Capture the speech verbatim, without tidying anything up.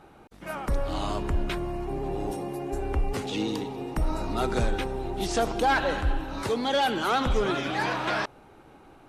आप, वो, जी, मगर ये सब क्या है? तो मेरा नाम क्यों नहीं?